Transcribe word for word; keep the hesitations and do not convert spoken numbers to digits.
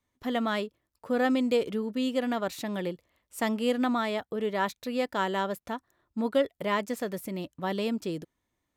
ഫലമായി ഖുറമിന്റെ രൂപീകരണവർഷങ്ങളിൽ സങ്കീർണ്ണമായ ഒരു രാഷ്ട്രീയ കാലാവസ്ഥ മുഗൾ രാജസദസ്സിനെ വലയം ചെയ്തു.